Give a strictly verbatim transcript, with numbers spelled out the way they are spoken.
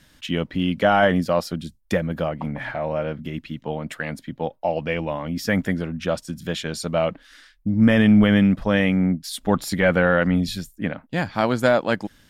G O P guy, and he's also just demagoguing the hell out of gay people and trans people all day long. He's saying things that are just as vicious about men and women playing sports together. I mean, he's just, you know. Yeah, how is that like